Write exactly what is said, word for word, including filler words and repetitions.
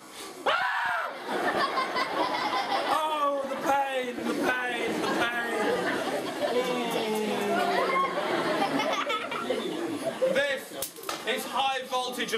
Ah! Oh, the pain, the pain, the pain. Mm. This is high voltage.